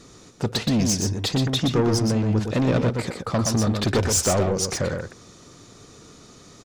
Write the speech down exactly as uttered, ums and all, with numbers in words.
the T's in Tim Tebow's name with any other consonant to get a Star Wars character.